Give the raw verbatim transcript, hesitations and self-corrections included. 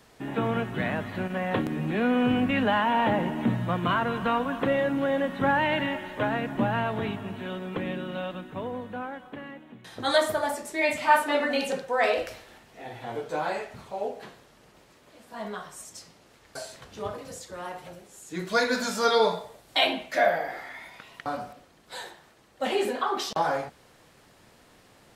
Photographs an afternoon delight. My motto's always been, when it's right, it's right. Why wait until the middle of a cold, dark night? Unless the less experienced cast member needs a break. And have a Diet Coke? If I must. Do you want me to describe his? You played with this little... anchor. Um, but he's an unction. I